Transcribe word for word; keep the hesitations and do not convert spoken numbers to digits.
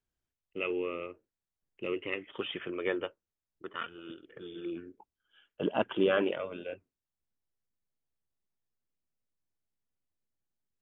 لو لو انت عايز تخشي في المجال ده بتاع ال... ال... الاكل يعني او ال...